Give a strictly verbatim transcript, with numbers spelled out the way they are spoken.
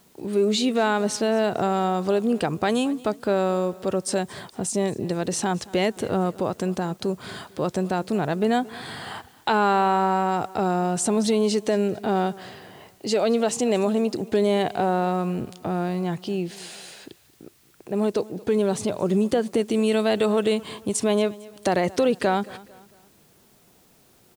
využívá ve své uh, volební kampani, pak uh, po roce vlastně devadesát pět, uh, po atentátu, po atentátu na rabina. A uh, samozřejmě, že ten, uh, že oni vlastně nemohli mít úplně uh, uh, nějaký, nemohli to úplně vlastně odmítat ty, ty mírové dohody, nicméně ta rétorika